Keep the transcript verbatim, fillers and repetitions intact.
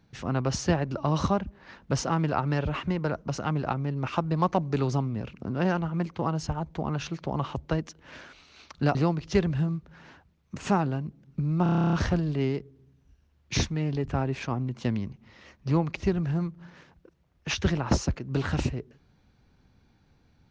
فأنا بس ساعد الآخر، بس أعمل أعمال رحمة، بس أعمل أعمال محبة، ما طبل وزمر إنه إيه أنا عملته وأنا ساعدته وأنا شلته وأنا حطيت. لا، اليوم كتير مهم فعلا ما خلي شمالي تعرف شو عملت يميني. اليوم كتير مهم اشتغل على السكت بالخفاء.